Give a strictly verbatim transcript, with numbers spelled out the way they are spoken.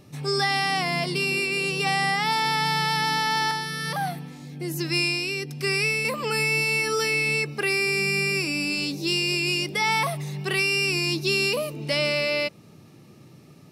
Леліє, звідки милий приїде, приїде.